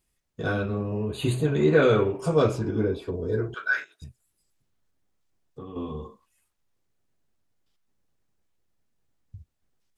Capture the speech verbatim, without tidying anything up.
あの、システムエラーをカバーするぐらいしかもうやることない。うん。